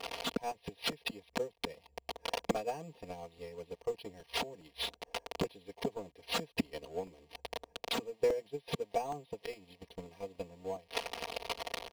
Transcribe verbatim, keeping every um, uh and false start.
past his fiftieth birthday. Madame Thénardier was approaching her forties, which is equivalent to fifty in a woman, so that there existed a balance of age between husband and wife.